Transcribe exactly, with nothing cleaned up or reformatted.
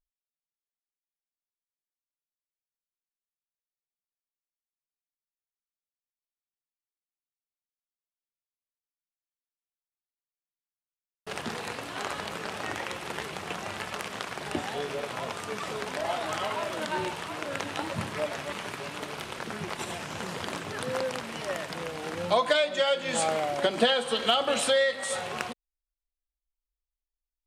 Okay, judges, contestant number six.